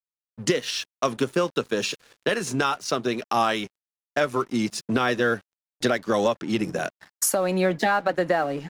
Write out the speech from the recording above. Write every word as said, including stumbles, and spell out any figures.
dish of gefilte fish. That is not something I ever eat. Neither did I grow up eating that. So in your job at the deli,